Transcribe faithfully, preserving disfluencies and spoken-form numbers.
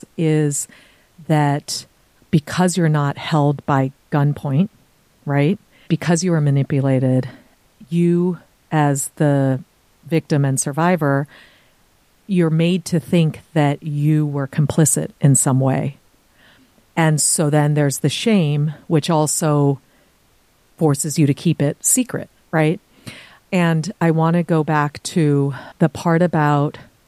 is that because you're not held by gunpoint, right? Because you are manipulated, you as the victim and survivor, you're made to think that you were complicit in some way. And so then there's the shame, which also forces you to keep it secret, right? And I want to go back to the part about